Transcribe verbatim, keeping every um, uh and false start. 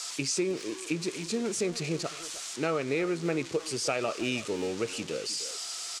he seemed he, he doesn't seem to hit nowhere near as many putts as say like Eagle or Ricky does.